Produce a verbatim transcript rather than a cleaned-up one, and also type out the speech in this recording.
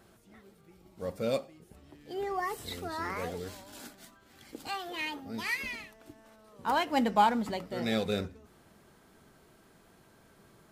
Rough out? You want to try? Nice. I like when the bottom is like that. They're nailed in.